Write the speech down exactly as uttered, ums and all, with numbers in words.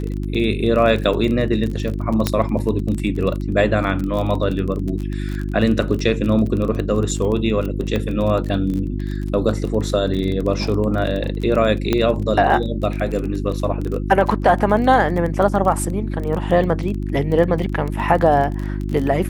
ايه ايه رايك، او ايه النادي اللي انت شايف محمد صلاح المفروض يكون فيه دلوقتي، بعيدا عن ان هو مضى ليفربول؟ هل انت كنت شايف ان هو ممكن يروح الدوري السعودي، ولا كنت شايف ان هو كان لو جات له فرصه لبرشلونه؟ ايه رايك، ايه افضل ايه افضل حاجه بالنسبه لصلاح دلوقتي؟ انا كنت اتمنى ان من ثلاث اربع سنين كان يروح ريال مدريد، لان ريال مدريد كان في حاجه للعيب